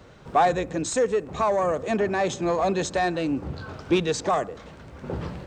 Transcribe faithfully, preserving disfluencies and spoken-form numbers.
by the concerted power of international understanding be discarded.